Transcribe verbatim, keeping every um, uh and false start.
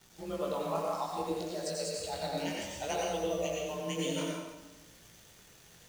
मैं बताऊंगा आप लोगों को कैसे कैसे क्या करना है। अगर आप लोगों को पहले अकाउंट नहीं है ना